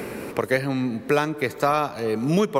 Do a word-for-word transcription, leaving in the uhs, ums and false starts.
porque es un plan que está eh, muy por